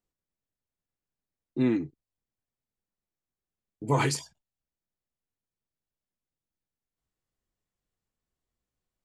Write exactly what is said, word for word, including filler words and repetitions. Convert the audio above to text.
Mm, right.